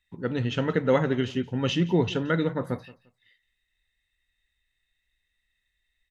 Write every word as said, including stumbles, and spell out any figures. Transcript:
يا ابني هشام ماجد ده واحد غير شيكو، هم شيكو وهشام ماجد واحمد فتحي.